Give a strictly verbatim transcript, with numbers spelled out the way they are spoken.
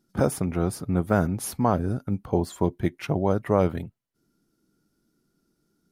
Passengers in a van smile and pose for a picture while driving.